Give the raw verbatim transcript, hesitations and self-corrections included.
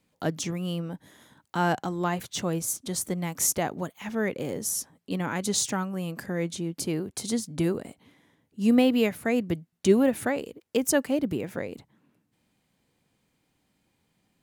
a dream, uh, a life choice, just the next step, whatever it is, you know, I just strongly encourage you to, to just do it. You may be afraid, but do it afraid. It's okay to be afraid.